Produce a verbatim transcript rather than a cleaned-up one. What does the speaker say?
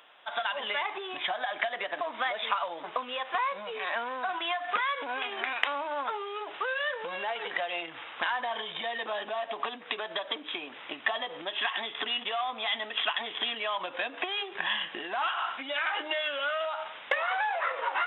طلع بالليل مش هلا الكلب يا كلب مش حقه. قوم يا فادي قوم يا فادي. نايتي كريم انا الرجال بهبات وكلمتي بدها تمشي. الكلب مش رح نشتريه اليوم يعني مش رح نشتريه اليوم فهمتي؟ لا يعني لا.